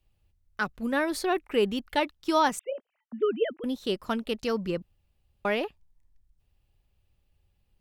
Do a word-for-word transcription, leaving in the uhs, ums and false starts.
আপোনাৰ ওচৰত credit card কিয় আছে যদি আপুনি সেইখন কেতিয়াও ব্যৱহাৰ নকৰে?